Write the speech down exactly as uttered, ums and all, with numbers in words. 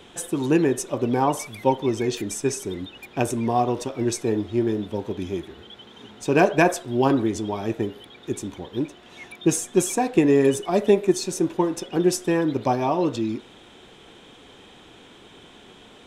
That's the limits of the mouse vocalization system as a model to understand human vocal behavior. So that, that's one reason why I think it's important. This, the second is, I think it's just important to understand the biology